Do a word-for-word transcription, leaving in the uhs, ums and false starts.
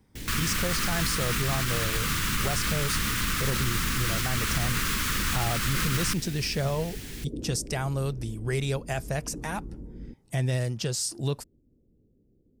East Coast time, so if you're on the West Coast, it'll be, you know, nine to ten. Uh, you can listen to the show. You just download the Radio F X app and then just look